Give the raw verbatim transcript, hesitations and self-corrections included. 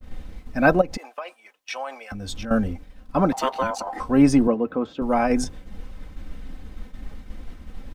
And I'd like to invite you to join me on this journey. I'm going to take you on some crazy roller coaster rides